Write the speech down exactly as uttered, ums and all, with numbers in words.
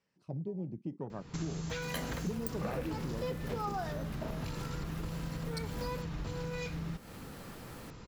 감동을 느낄 것 같고 그러면서 나를 그